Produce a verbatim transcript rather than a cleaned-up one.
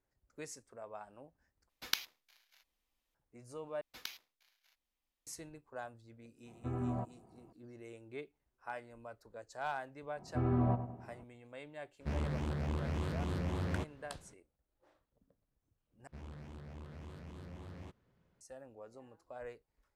twese turi abantu rizoba isi ni kuramvya ibirenge hanyuma tugaca handi baca hanyuma inyuma y'imyaka imwe bakagirira ndatse sare ngo bazomutware